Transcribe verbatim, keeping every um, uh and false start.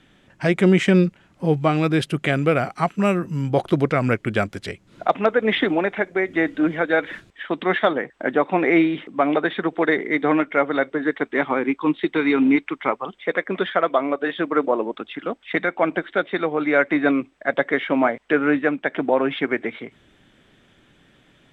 High commission of Bangladesh two Canberra, আপনার বক্তব্যটা আমরা একটু জানতে চাই। আপনাদের নিশ্চয়ই মনে থাকবে যে দুই হাজার সতেরো সালে যখন এই বাংলাদেশের উপরে এই ধরনের ট্রাভেল অ্যাডভাইজারটা দেওয়া হয়, reconsider your need to travel, সেটা কিন্তু সারা বাংলাদেশের উপরে বলবৎ ছিল। সেটার কনটেক্সটটা ছিল হোলি আর্টিজান অ্যাটাকের সময় টেরোরিজমটাকে বড় হিসেবে দেখে।